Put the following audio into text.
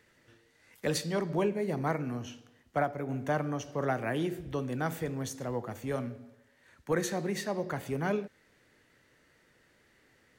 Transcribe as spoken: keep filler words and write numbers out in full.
El Señor vuelve a llamarnos para preguntarnos por la raíz donde nace nuestra vocación, por esa brisa vocacional